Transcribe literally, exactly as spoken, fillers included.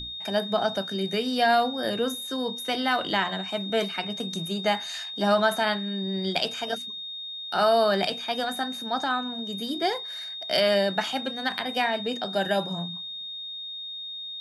اكلات بقى تقليدية ورز وبسلة، لا انا بحب الحاجات الجديدة. اللي هو مثلا لقيت حاجة في اه لقيت حاجة مثلا في مطعم جديدة، أه بحب ان انا ارجع البيت اجربها.